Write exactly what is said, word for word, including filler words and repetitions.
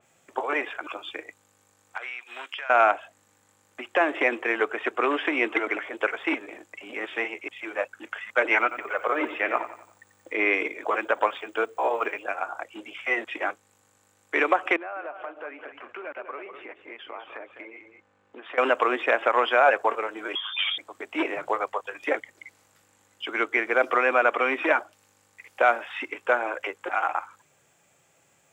pobreza. Entonces hay mucha distancia entre lo que se produce y entre lo que la gente recibe, y ese es el principal diagnóstico de la provincia, ¿no? Eh, el cuarenta por ciento de pobres, la indigencia, pero más que nada la falta de infraestructura en la provincia, que eso hace a que no sea una provincia desarrollada de acuerdo a los niveles que tiene, de acuerdo al potencial que tiene. Yo creo que el gran problema de la provincia está, está, está